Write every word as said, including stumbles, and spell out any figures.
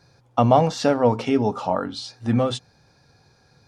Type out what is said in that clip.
Among several cable cars, the most